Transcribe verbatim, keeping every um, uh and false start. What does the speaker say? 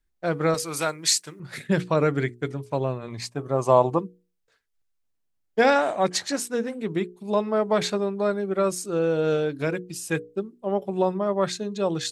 Ya biraz özenmiştim. Para biriktirdim falan hani işte biraz aldım. Ya açıkçası dediğim gibi ilk kullanmaya başladığımda hani biraz e, garip hissettim ama kullanmaya başlayınca alıştım.